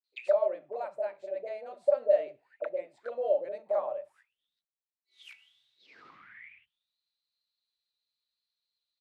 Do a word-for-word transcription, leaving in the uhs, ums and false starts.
are in blast action again on Sunday against Glamorgan in Cardiff.